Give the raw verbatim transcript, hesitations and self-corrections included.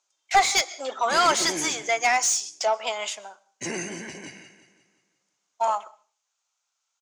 但是你朋友是自己在家洗胶片是吗？哦。